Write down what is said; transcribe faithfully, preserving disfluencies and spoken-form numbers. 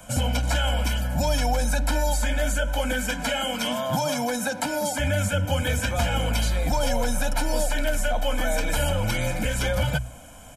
Boy wenzetu sineze poneze downy. Boy wenzetu sineze poneze downy. Boy wenzetu sineze poneze downy.